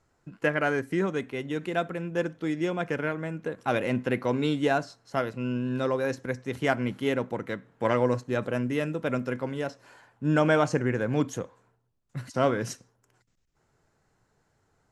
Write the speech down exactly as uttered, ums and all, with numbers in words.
te agradecido de que yo quiera aprender tu idioma, que realmente, a ver, entre comillas, ¿sabes? No lo voy a desprestigiar ni quiero porque por algo lo estoy aprendiendo, pero entre comillas no me va a servir de mucho, ¿sabes?